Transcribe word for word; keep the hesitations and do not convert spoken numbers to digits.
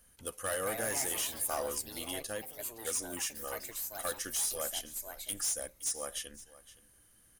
The prioritization follows media type, resolution mode, cartridge selection, ink set selection,